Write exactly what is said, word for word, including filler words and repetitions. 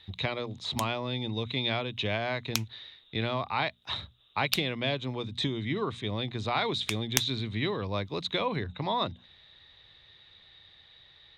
kind of smiling and looking out at Jack. And, you know, I I can't imagine what the two of you are feeling, because I was feeling just as a viewer, like, let's go here. Come on.